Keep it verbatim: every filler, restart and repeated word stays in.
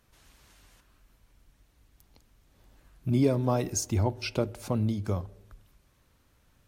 Niamey ist die Hauptstadt von Niger.